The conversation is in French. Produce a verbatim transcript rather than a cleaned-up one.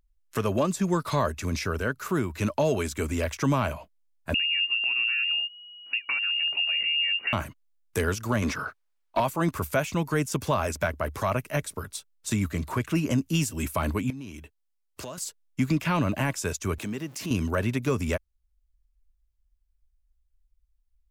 For the ones who work hard to ensure their crew can always go the extra mile. And time, there's Grainger, offering professional-grade supplies backed by product experts so you can quickly and easily find what you need. Plus, you can count on access to a committed team ready to go the extra mile.